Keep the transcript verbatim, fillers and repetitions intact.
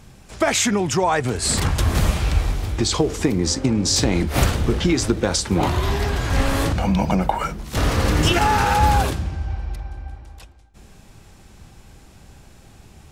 Professional drivers. This whole thing is insane, but he is the best one. I'm not gonna quit.